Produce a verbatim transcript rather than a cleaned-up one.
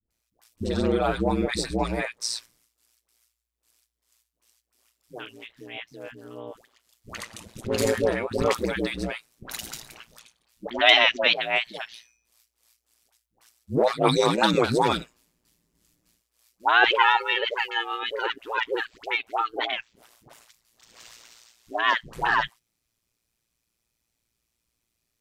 Just realize one misses, one hits. Don't hit me, it's the Lord. What's the Lord going to do to me? No, yeah, it's me, okay, shush. What? Oh, your number's one. I can't really take them away because I'm trying to escape from this! Bad, bad!